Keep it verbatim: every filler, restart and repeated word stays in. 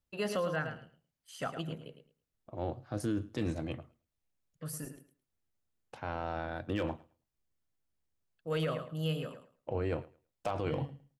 一个手掌小一点点。哦，它是电子产品吗？不是。它你有吗？我有，你也有。我也有，大家都有。嗯，